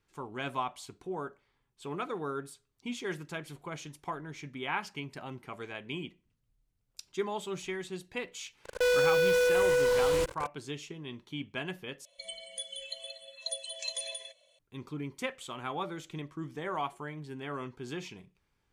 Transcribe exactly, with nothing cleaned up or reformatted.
for RevOps support. So in other words, he shares the types of questions partners should be asking to uncover that need. Jim also shares his pitch for how he sells the value proposition and key benefits, including tips on how others can improve their offerings and their own positioning.